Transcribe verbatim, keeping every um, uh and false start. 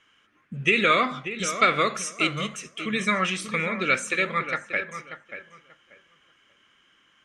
Dès lors, Hispavox édite tous les enregistrements de la célèbre interprète.